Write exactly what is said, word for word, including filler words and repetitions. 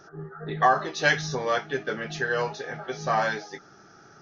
The architect selected the material to emphasize the